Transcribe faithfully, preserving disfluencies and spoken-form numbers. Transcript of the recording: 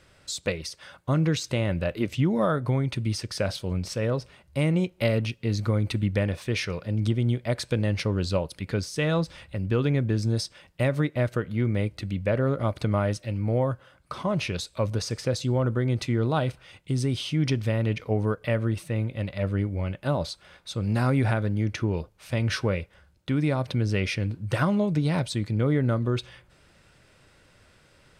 space. Understand that if you are going to be successful in sales, any edge is going to be beneficial and giving you exponential results, because sales and building a business, every effort you make to be better optimized and more conscious of the success you want to bring into your life is a huge advantage over everything and everyone else. So now you have a new tool, Feng Shui. Do the optimization, download the app so you can know your numbers,